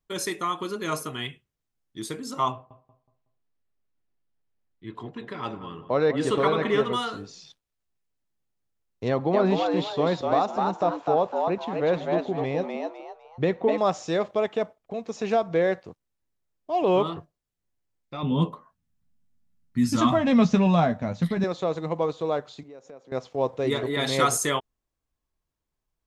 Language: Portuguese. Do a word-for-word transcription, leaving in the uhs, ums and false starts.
aceitar uma coisa dessa também. Isso é bizarro. E complicado, mano. Olha aqui, isso acaba criando uma... Em algumas instituições, basta montar foto, frente e verso do documento, bem como uma selfie para que a conta seja aberta. Tá louco. Ah, tá louco. Bizarro. Se eu perder meu celular, cara? Se eu perder meu celular, se eu roubar meu celular e conseguir acesso às fotos aí, e, e achar a selfie.